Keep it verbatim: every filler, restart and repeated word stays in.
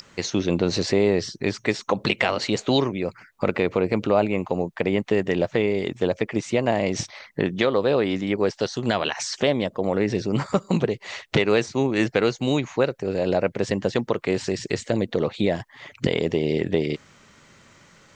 Jesús, entonces es, es que es complicado, sí es turbio, porque por ejemplo alguien como creyente de la fe, de la fe cristiana es, eh, yo lo veo y digo, esto es una blasfemia, como lo dice su nombre, pero es, un- es- pero es muy fuerte, o sea, la representación porque es, es esta mitología de, de,